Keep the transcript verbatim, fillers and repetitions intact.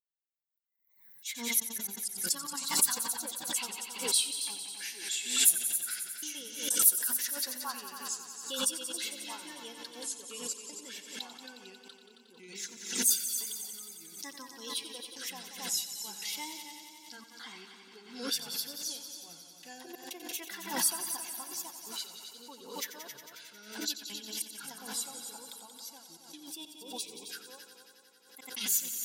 车子将外的仓库开入废墟，市区。丽丽此刻说着话，眼睛不时瞄瞄沿途有人分的人道，说不起那等回去的路上绕过山、南海、五小修界，他们正是看到相反方向不油车，却没看到相反方向中间有酒车。但是